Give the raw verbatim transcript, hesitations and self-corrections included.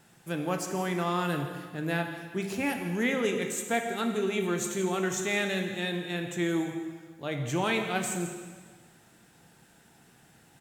and what's going on and, and that we can't really expect unbelievers to understand and, and, and to like join us in